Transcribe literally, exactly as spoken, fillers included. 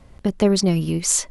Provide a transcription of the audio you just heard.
But there was no use.